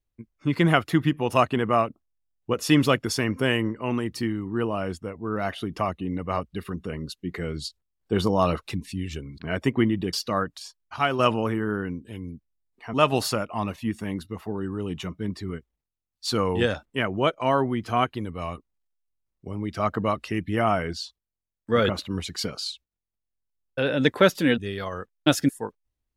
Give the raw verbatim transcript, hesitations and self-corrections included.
you can have two people talking about what seems like the same thing, only to realize that we're actually talking about different things because there's a lot of confusion. And I think we need to start high level here and, and level set on a few things before we really jump into it. So yeah, yeah, what are we talking about when we talk about K P Is for right. customer success? Uh, and the question here, they are asking for